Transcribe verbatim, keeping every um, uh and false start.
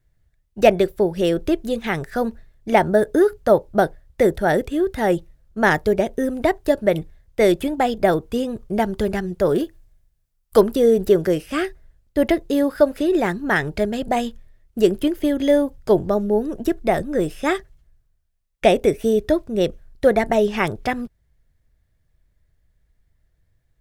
Giành được phù hiệu tiếp viên hàng không là mơ ước tột bậc từ thuở thiếu thời mà tôi đã ươm đắp cho mình từ chuyến bay đầu tiên năm tôi năm tuổi. Cũng như nhiều người khác, tôi rất yêu không khí lãng mạn trên máy bay, những chuyến phiêu lưu cùng mong muốn giúp đỡ người khác. Kể từ khi tốt nghiệp, tôi đã bay hàng trăm